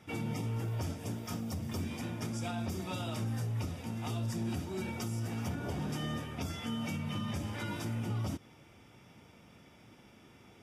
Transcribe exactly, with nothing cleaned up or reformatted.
As I move up out to the woods,